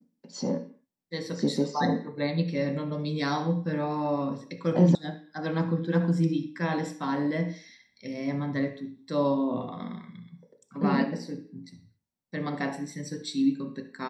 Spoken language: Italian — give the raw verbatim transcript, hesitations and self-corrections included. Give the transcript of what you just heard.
Sì, Penso che sì, ci sì, sono vari sì. problemi che non nominiamo, però è quello che Esa bisogna avere una cultura così ricca alle spalle e mandare tutto a a valle mh. sul- cioè, per mancanza di senso civico, un peccato.